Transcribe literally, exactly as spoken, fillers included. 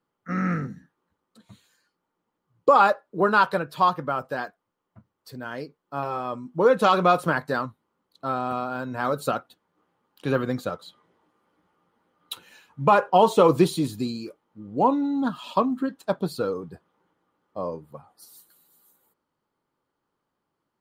But we're not going to talk about that tonight. Um, we're going to talk about SmackDown uh, and how it sucked, because everything sucks. But also, this is the one hundredth episode of